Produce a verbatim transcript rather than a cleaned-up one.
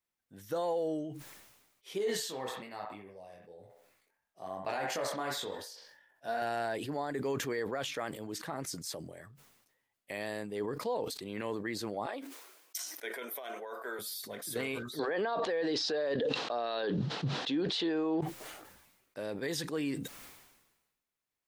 though his source may not be reliable, uh, but I trust my source. Uh, he wanted to go to a restaurant in Wisconsin somewhere, and they were closed. And you know the reason why? They couldn't find workers, like servers. They written up there. They said uh, due to uh, basically